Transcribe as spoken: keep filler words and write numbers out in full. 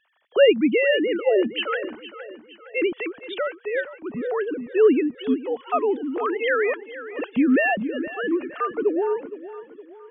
Plague began in old times. Anything could start there, with more than a billion people huddled in one area. Can you imagine the plan to conquer the world?